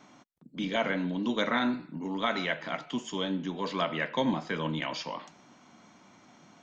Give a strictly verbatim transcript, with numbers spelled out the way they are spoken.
Bigarren Mundu Gerran Bulgariak hartu zuen Jugoslaviako Mazedonia osoa.